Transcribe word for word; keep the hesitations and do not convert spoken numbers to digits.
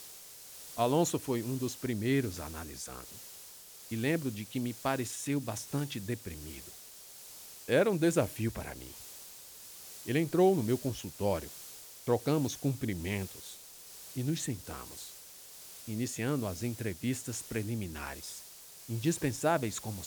Alonso foi um dos primeiros analisando, e lembro de que me pareceu bastante deprimido. Era um desafio para mim. Ele entrou no meu consultório, trocamos cumprimentos e nos sentamos, iniciando as entrevistas preliminares, indispensáveis como